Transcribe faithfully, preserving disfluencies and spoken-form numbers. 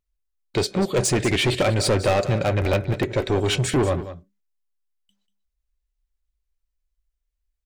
Das Buch erzählt die Geschichte eines Soldaten in einem Land mit diktatorischen Führern.